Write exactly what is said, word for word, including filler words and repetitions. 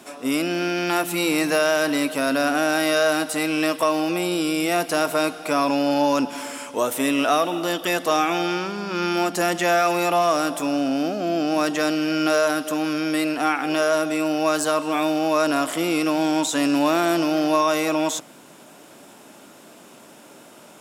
إن في ذلك لآيات لقوم يتفكرون وفي الأرض قطع متجاورات وجنات من أعناب وزرع ونخيل صنوان وغير